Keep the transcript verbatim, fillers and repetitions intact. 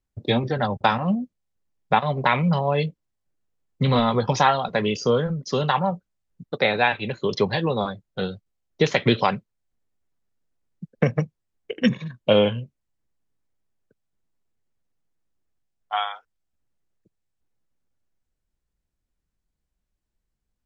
kiếm chỗ nào vắng, vắng không tắm thôi. Nhưng mà mình không sao đâu ạ, tại vì suối suối nó nóng lắm, có tè ra thì nó khử trùng hết luôn rồi. Ừ, chết sạch vi khuẩn. Ừ. À,